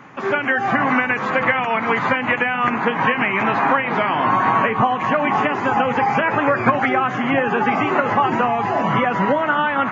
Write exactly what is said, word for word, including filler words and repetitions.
Just under two minutes to go, and we send you down to Jimmy in the spray zone. Hey, Paul, Joey Chestnut knows exactly where Kobayashi is as he's eating those hot dogs. He has one eye on